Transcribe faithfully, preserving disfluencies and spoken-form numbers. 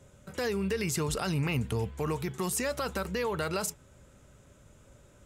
Se trata de un delicioso alimento, por lo que procede a tratar de devorarlas